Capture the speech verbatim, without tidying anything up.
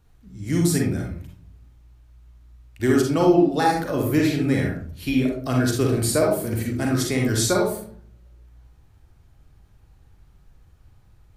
using them. There is no lack of vision there. He understood himself, and if you understand yourself,